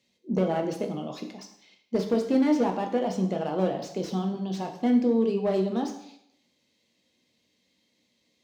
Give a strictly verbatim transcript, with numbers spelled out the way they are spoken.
de grandes tecnológicas. Después tienes la parte de las integradoras, que son unos Accenture, E Y y demás,